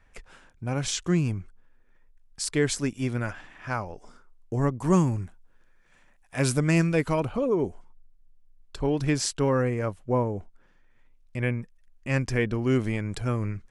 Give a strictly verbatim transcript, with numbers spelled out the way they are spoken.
not a scream, scarcely even a howl or a groan, as the man they called Ho told his story of woe in an antediluvian tone.